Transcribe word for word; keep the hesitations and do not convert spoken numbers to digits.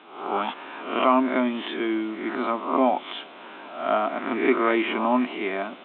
So I'm going to, because I've got uh, a configuration on here,